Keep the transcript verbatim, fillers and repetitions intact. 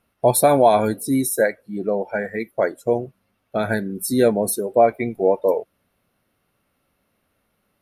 學生話佢知石怡路係喺葵涌，但係唔知有冇小巴經嗰度